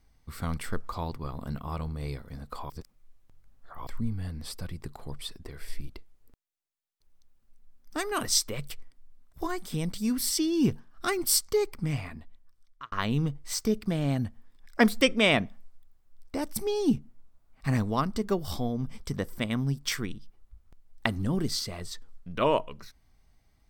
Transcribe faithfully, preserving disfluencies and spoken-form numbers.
who found Tripp Caldwell and Otto Mayer in the car. All three men studied the corpse at their feet. I'm not a stick. Why can't you see? I'm Stickman. I'm Stickman. I'm Stickman. That's me. And I want to go home to the family tree. A notice says, dogs